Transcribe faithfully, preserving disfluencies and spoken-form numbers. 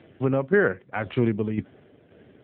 went up here. I truly believe